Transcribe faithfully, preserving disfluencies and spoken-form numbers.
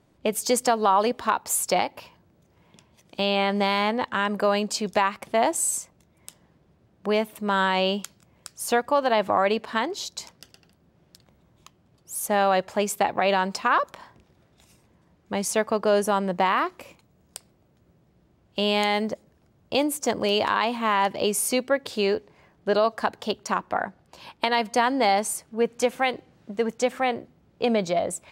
It's just a lollipop stick. And then I'm going to back this with my circle that I've already punched. So I place that right on top. My circle goes on the back. And instantly I have a super cute little cupcake topper. And I've done this with different, with different images.